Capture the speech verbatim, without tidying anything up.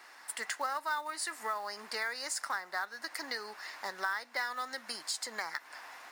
After twelve hours of rowing, Darius climbed out of the canoe and lied down on the beach to nap.